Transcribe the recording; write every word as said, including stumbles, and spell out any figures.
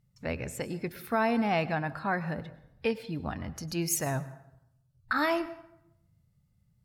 Vegas said you could fry an egg on a car hood if you wanted to do so. I